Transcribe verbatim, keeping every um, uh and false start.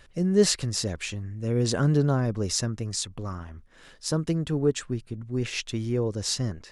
In this conception there is undeniably something sublime, something to which we could wish to yield assent.